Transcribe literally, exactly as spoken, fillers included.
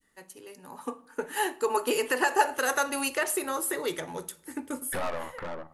A Chile no. Como que tratan, tratan de ubicarse y no se ubican mucho. Entonces, Claro, claro.